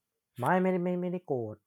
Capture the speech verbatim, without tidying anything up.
ไม่ ไม่ได้ ไม่ ไม่ได้โกรธ